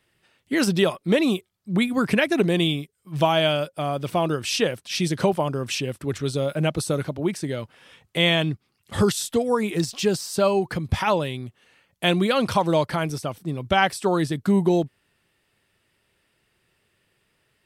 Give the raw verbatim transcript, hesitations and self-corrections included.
Here's the deal. Minnie, we were connected to Minnie via uh, the founder of Shift. She's a co-founder of Shift, which was a, an episode a couple weeks ago. And her story is just so compelling. And we uncovered all kinds of stuff, you know, backstories at Google.